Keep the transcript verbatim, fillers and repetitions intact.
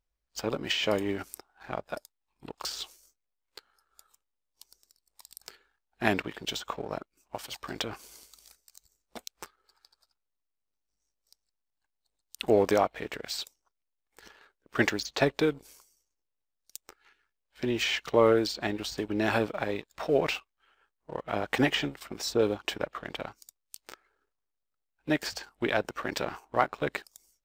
So let me show you how that looks. And we can just call that Office Printer. Or the I P address. The printer is detected. Finish, close, and you'll see we now have a port or a connection from the server to that printer. Next, we add the printer. Right click,